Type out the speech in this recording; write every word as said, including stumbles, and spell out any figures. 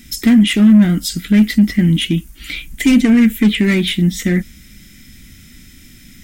substantial amounts of latent energy. Clear the refrigeration circuit